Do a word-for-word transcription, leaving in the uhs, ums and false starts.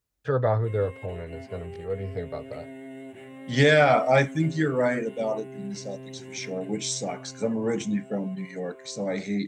Sure about who their opponent is going to be. What do you think about that? Yeah, I think you're right about it being the Celtics for sure, which sucks because I'm originally from New York, so I hate